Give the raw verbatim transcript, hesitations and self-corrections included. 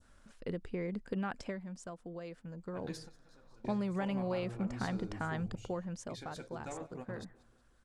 it appeared, could not tear himself away from the girls, only running away from time to time to pour himself out a glass of liqueur.